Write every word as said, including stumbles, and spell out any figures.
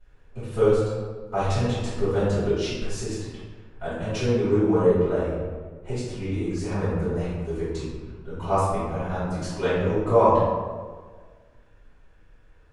At first, I attempted to prevent her, but she persisted, and entering the room where it lay, hastily examined the neck of the victim, and clasping her hands, exclaimed, "Oh God!"